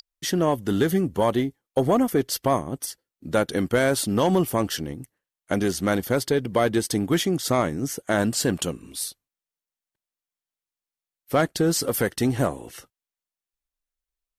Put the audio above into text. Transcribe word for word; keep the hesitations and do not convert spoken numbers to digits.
of the living body or one of its parts that impairs normal functioning and is manifested by distinguishing signs and symptoms. Factors affecting health.